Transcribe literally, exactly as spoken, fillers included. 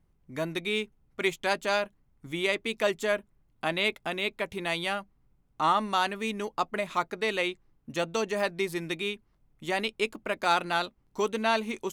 ਗੰਦਗੀ, ਭ੍ਰਿਸ਼ਟਾਚਾਰ, ਵੀ ਆਈ P culture, ਅਨੇਕ ਅਨੇਕ ਕਠਿਨਾਈਆਂ, ਆਮ ਮਾਨਵੀ ਨੂੰ ਆਪਣੇ ਹੱਕ ਦੇ ਲਈ ਜੱਦੋਜਹਿਦ ਦੀ ਜ਼ਿੰਦਗੀ, ਯਾਨੀ ਇੱਕ ਪ੍ਰਕਾਰ ਨਾਲ ਖੁਦ ਨਾਲ ਹੀ ਉਸ